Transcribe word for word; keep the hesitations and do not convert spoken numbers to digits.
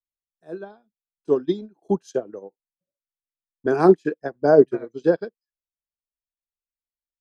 Ella Tolien Gutzalo. Men hangt ze er buiten. Dat wil zeggen,